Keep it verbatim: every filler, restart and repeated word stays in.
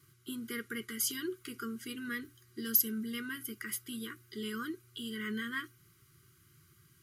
Interpretación que confirman los emblemas de Castilla, León y Granada